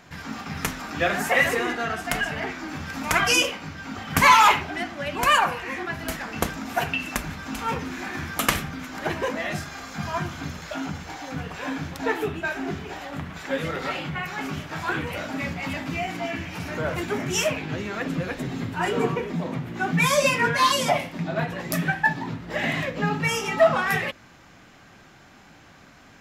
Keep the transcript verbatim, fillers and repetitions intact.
¡Aquí! Me duele. Tómate loca. ¡En tu pie! ¡Ay, agáchate, agáchate! ¡Ay, no! ¡No pegue, no pegue! ¡Agáchate! ¡No pegue, no madre!